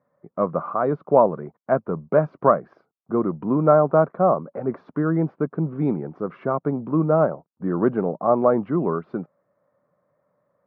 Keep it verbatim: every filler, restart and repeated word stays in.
of the highest quality at the best price. Go to Blue Nile dot com and experience the convenience of shopping Blue Nile, the original online jeweler since